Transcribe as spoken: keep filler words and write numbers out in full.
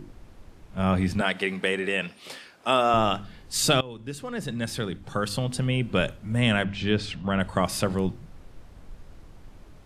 Oh, he's not getting baited in. Uh, so this one isn't necessarily personal to me, but man, I've just run across several